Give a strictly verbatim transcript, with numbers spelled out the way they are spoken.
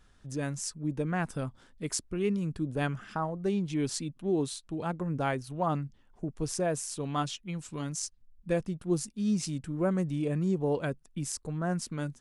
dance with the matter, explaining to them how dangerous it was to aggrandize one who possessed so much influence, that it was easy to remedy an evil at his commencement,